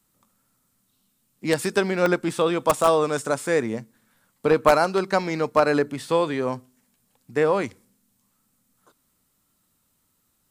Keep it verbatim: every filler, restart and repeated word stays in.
Y así terminó el episodio pasado de nuestra serie, preparando el camino para el episodio de hoy.